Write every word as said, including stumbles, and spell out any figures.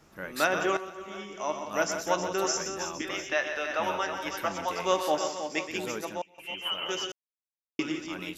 Majority of respondents believe that the government is responsible for making Singapore